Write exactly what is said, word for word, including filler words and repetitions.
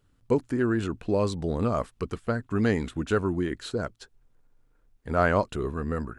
Both theories are plausible enough, but the fact remains whichever we accept. And I ought to have remembered.